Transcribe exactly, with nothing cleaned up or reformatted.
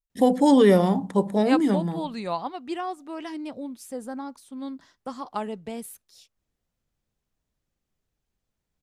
Pop oluyor. Pop Ya olmuyor pop mu? oluyor ama biraz böyle hani o Sezen Aksu'nun daha arabesk